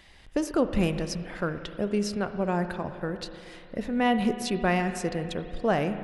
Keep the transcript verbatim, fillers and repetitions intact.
Physical pain doesn't hurt, at least not what I call hurt. If a man hits you by accident or play,